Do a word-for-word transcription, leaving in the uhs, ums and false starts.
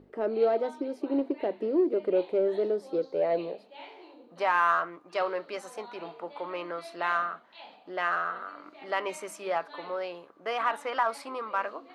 cambio haya sido significativo, yo creo que desde los siete años ya, ya uno empieza a sentir un poco menos la, la, la necesidad como de, de dejarse de lado. Sin embargo,